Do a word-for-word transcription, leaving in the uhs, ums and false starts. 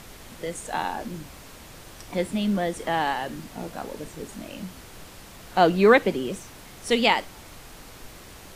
this, um, his name was, um, oh god, what was his name? Oh, Euripides. So yeah,